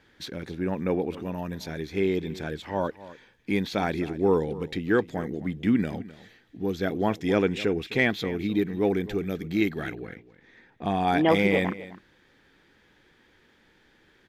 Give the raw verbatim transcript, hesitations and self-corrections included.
because uh, we don't know what was going on inside his head, inside his heart, inside his world. But to your point, what we do know was that once the Ellen show was canceled, he didn't roll into another gig right away. Uh, no, and